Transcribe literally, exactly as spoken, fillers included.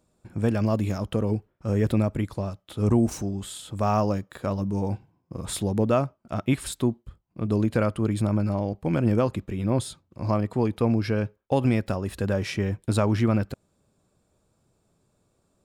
veľa mladých autorov. Je to napríklad Rufus, Válek alebo Sloboda a ich vstup do literatúry znamenal pomerne veľký prínos, hlavne kvôli tomu, že odmietali vtedajšie zaužívané